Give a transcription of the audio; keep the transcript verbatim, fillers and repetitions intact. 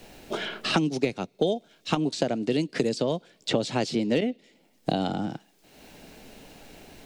한국에 갔고 한국 사람들은 그래서 저 사진을 어,